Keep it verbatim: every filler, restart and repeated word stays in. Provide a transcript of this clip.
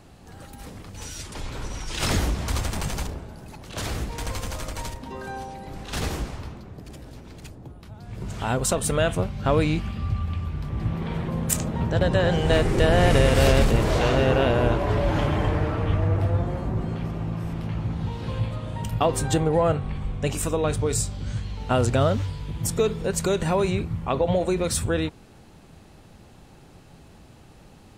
Alright, what's up, Samantha? How are you? Da -da -da -da -da -da -da -da. Out to Jimmy Ron. Thank you for the likes, boys. How's it going? It's good. It's good. How are you? I got more V-Bucks ready.